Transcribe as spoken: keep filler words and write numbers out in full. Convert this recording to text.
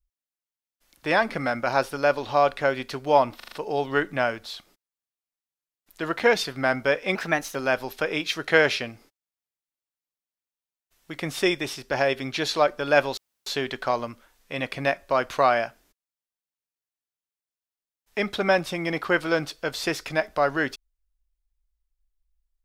The anchor member has the level hard-coded to one for all root nodes. The recursive member increments the level for each recursion. We can see this is behaving just like the levels pseudocolumn in a connect by prior. Implementing an equivalent of sysconnect by root